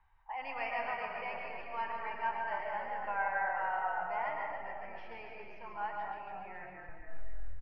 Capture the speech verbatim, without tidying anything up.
Anyway, Emily, thank you. If you want to bring up the end of our uh, event, we appreciate you so much being here.